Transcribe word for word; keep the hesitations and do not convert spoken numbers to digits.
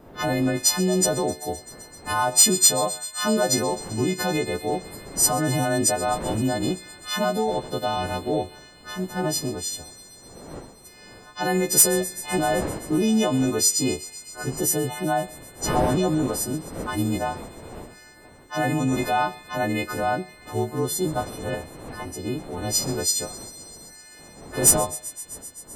하나님을 찾는 자도 없고 다 치우쳐 한 가지로 무익하게 되고 선을 행하는 자가 없나니 하나도 없도다라고 한탄하시는 것이죠. 하나님의 뜻을 행할 의인이 없는 것이지 그 뜻을 행할 자원이 없는 것은 아닙니다. 하나님은 우리가 하나님의 그러한 도구로 쓰임받기를 간절히 원하시는 것이죠. 그래서